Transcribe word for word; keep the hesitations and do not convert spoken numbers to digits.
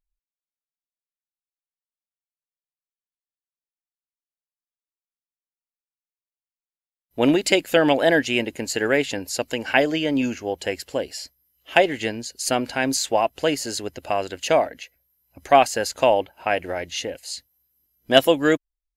When we take thermal energy into consideration, something highly unusual takes place. Hydrogens sometimes swap places with the positive charge, a process called hydride shifts. Methyl group